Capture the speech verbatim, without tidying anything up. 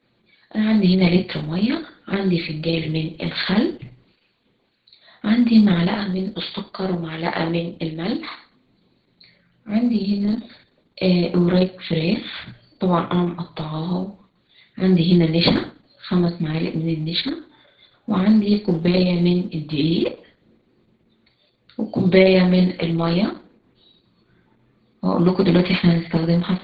أنا عندي هنا لتر مية، عندي فنجان من الخل، عندي معلقة من السكر ومعلقة من الملح، عندي هنا آه وراك فراخ طبعا أنا مقطعاها، عندي هنا نشا خمس معالق من النشا، وعندي كوباية من الدقيق وكوباية من المية. هقول لكم دلوقتي احنا هنستخدمها